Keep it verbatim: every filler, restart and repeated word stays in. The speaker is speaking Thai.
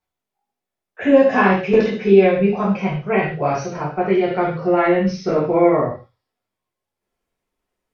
เครือข่ายพียร์ทูเพียร์มีความแข็งแกร่งกว่าสถาปัตยกรรมคลายเอนท์เซิร์ฟเวอร์